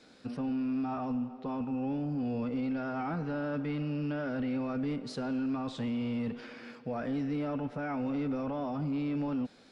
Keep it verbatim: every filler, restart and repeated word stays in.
ثم اضطروه إلى عذاب النار وبئس المصير. وإذ يرفع إبراهيم